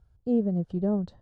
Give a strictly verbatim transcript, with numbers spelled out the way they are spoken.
even if you don't.